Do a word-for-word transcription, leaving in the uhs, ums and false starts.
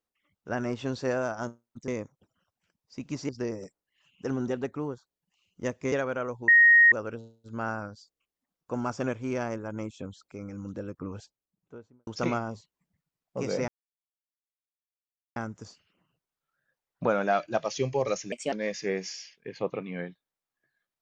la Nation sea ante sí quisieras de, del Mundial de Clubes, ya que quiera ver a los jugadores más con más energía en la Nations que en el Mundial de Clubes. Entonces sí me gusta Sí, más que sea ok. antes. Bueno, la, la pasión por las selecciones es, es otro nivel.